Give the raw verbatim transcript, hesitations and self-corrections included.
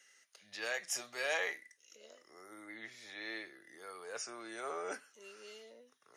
Jack to back? Yeah. Holy shit. Yo, that's what we on? Yeah.